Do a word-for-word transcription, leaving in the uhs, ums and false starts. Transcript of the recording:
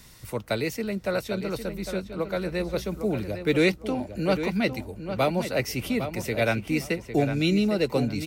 Fortalece la instalación de los servicios locales de educación pública, pero esto no es cosmético. Vamos a exigir que se garantice un mínimo de condiciones